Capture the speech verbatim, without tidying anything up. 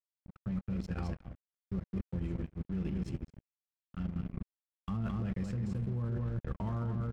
crank those out for you really easy. Um, on, like I said before, there are